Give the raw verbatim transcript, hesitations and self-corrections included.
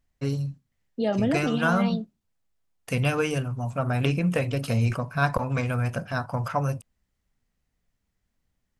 thì, Giờ thì mới lớp kêu mười đó, hai thì nếu bây giờ là một là mày đi kiếm tiền cho chị, còn hai còn mày là mày tự học, còn không thì